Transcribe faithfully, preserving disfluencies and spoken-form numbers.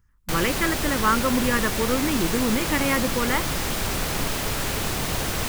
வலைத்தளத்துல வாங்க முடியாத பொருள்னு எதுவுமே கிடையாது போல.